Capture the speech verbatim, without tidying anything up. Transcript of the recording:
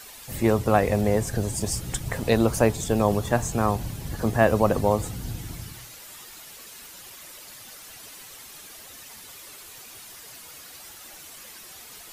I feel like amazed because it's just, it looks like just a normal chest now compared to what it was.